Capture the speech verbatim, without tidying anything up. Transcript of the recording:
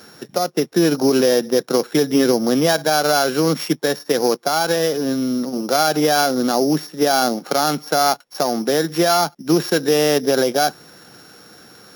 toate târgurile de profil din România, dar a ajuns și peste hotare în Ungaria, în Austria, în Franța sau în Belgia, dusă de delegații